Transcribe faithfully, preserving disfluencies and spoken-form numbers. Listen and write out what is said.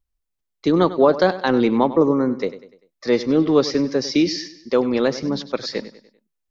Té una quota en l'immoble d'un enter: tres mil dues-centes sis deu mil·lèsimes per cent.